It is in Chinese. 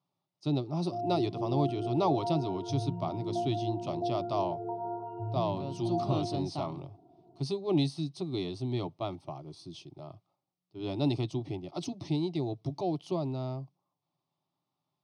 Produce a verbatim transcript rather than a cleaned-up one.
真的，他说，那有的房东会觉得说，那我这样子，我就是把那个税金转嫁到到租客身上了。可是问题是，这个也是没有办法的事情啊，对不对？那你可以租便宜点啊，租便宜点我不够赚啊。